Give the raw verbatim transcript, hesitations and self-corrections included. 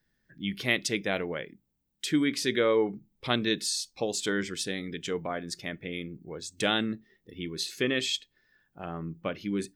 You can't take that away. Two weeks ago, pundits, pollsters were saying that Joe Biden's campaign was done, that he was finished, um, but he was